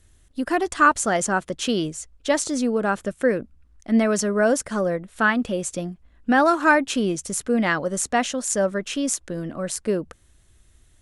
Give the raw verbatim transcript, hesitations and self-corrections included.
You cut a top slice off the cheese, just as you would off the fruit, and there was a rose-colored, fine-tasting, mellow hard cheese to spoon out with a special silver cheese spoon or scoop.